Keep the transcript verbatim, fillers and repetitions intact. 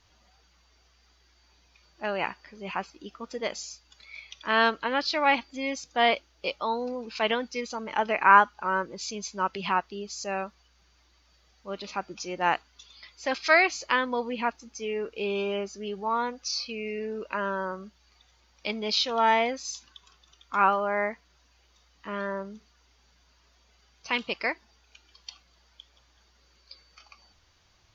Oh yeah, because it has to equal to this. Um, I'm not sure why I have to do this, but it only, if I don't do this on my other app, um, it seems to not be happy, so we'll just have to do that. So first, um, what we have to do is we want to um, initialize our um, time picker.